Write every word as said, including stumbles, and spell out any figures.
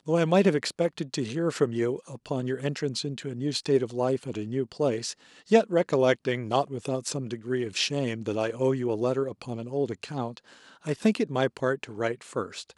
Though I might have expected to hear from you upon your entrance into a new state of life at a new place, yet recollecting, not without some degree of shame, that I owe you a letter upon an old account, I think it my part to write first.